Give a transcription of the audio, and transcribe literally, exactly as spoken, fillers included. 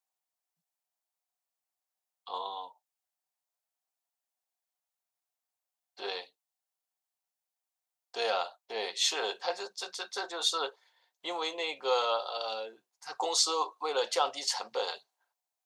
哦，对。对啊，对，是，他这这这这就是因为那个呃，他公司为了降低成本，